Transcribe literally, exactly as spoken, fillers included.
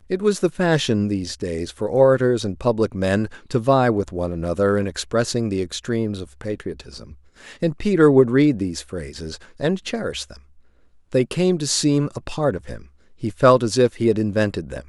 It was the fashion these days for orators and public men to vie with one another in expressing the extremes of patriotism, and Peter would read these phrases and cherish them. They came to seem a part of him. He felt as if he had invented them.